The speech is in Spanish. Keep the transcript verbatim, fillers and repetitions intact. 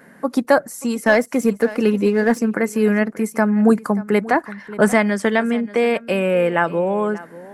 Poquito, sí, sabes que siento que Lady Gaga siempre ha sido una artista muy completa, o sea, no solamente eh, la voz,